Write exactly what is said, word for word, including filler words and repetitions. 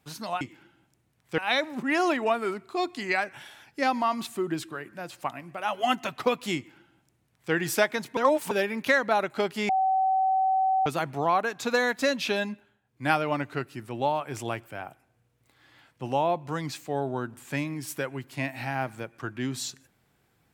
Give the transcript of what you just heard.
I really wanted the cookie. I, yeah, Mom's food is great. That's fine, but I want the cookie. thirty seconds, but they're over. They didn't care about a cookie because I brought it to their attention. Now they want a cookie. The law is like that. The law brings forward things that we can't have that produce